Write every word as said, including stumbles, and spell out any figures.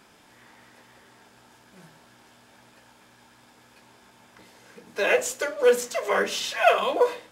That's the rest of our show.